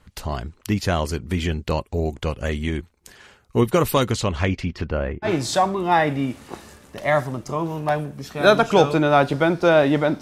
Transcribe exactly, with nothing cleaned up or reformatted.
time. Details at vision dot org dot a u. Well, we've got to focus on Haiti today. Een samurai die de heir van de troon van mij moet beschermen. Ja, dat klopt inderdaad. Je bent, uh, je bent